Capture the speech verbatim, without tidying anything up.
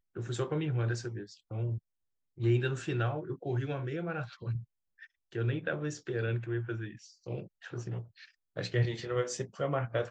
Eu fui só com a minha irmã dessa vez. Então, e ainda no final, eu corri uma meia maratona, que eu nem estava esperando que eu ia fazer isso. Então, tipo assim, acho que a Argentina vai sempre foi marcado